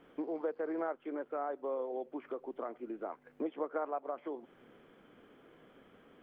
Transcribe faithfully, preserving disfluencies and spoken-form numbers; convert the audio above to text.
un veterinar cine să aibă o pușcă cu tranquilizante. Nici măcar la Brașov.